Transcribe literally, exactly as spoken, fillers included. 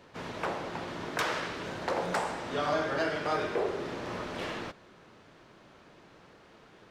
Y'all ever have anybody